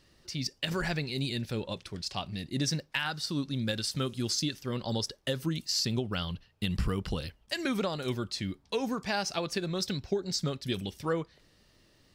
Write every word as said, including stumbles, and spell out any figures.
ever having any info up towards top mid. It is an absolutely meta smoke. You'll see it thrown almost every single round in pro play. And moving on over to overpass, I would say the most important smoke to be able to throw